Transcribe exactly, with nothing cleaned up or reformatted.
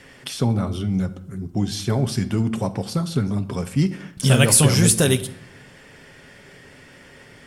qui sont dans une, une position où c'est deux ou trois pour cent seulement de profit. Il y en a qui sont juste à l'équilibre.